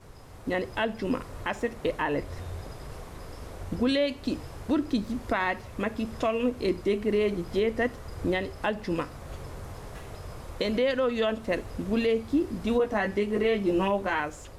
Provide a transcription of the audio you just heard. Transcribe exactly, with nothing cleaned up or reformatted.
yani aljuma aset e alet guleki ɓurki jippaade maki tolno e degreji jeetati yani aljuma e ndeɗo yontere guleki diwata degreji nogas